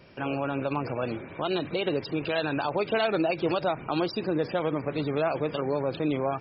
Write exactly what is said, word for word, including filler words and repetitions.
nan wurin zaman ka bane wannan ɗaya daga cikin kiranan da akwai kiranan da ake mata amma shi kan gaskiya ba zan faɗi shi ba akwai tsarguwa ba sani ba